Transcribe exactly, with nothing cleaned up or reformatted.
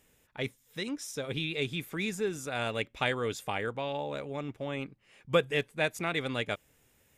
I think so. He he freezes uh, like Pyro's fireball at one point, but it, that's not even like a